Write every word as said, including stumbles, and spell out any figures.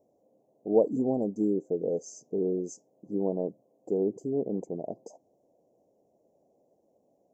what you want to do for this is you want to go to your internet,